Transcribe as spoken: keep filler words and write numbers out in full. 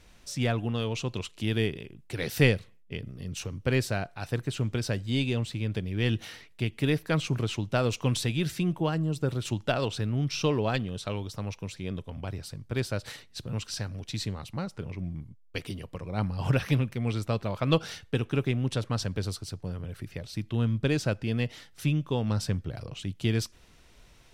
Si alguno de vosotros quiere crecer en, en su empresa, hacer que su empresa llegue a un siguiente nivel, que crezcan sus resultados, conseguir cinco años de resultados en un solo año, es algo que estamos consiguiendo con varias empresas, esperemos que sean muchísimas más, tenemos un pequeño programa ahora en el que hemos estado trabajando, pero creo que hay muchas más empresas que se pueden beneficiar. Si tu empresa tiene cinco o más empleados y quieres